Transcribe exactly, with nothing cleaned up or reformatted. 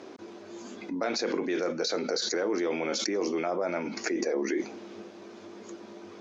Van ser propietat de Santes Creus i el monestir els donava en emfiteusi.